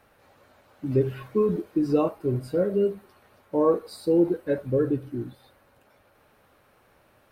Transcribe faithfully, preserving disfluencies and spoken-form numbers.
The food is often served or sold at barbecues.